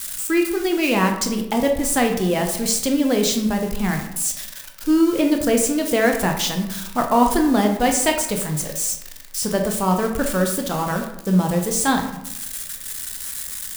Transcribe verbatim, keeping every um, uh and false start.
frequently react to the Oedipus idea through stimulation by the parents, who, in the placing of their affection, are often led by sex differences, so that the father prefers the daughter, the mother the son.